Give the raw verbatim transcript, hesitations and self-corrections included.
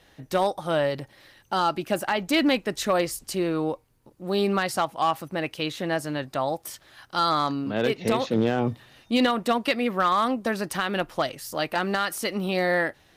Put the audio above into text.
adulthood, uh, because I did make the choice to wean myself off of medication as an adult. Um, medication, yeah. You know, don't get me wrong. There's a time and a place. Like, I'm not sitting here